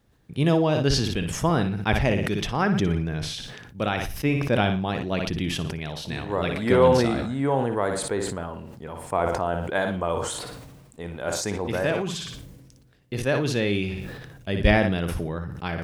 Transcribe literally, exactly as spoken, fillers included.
you know what, this has been fun. I've had a good time doing this, but I think that I might like to do something else now. Right. Like you only inside. you only ride Space Mountain, you know, five times at most in a single day. If that was if that was a a bad metaphor, I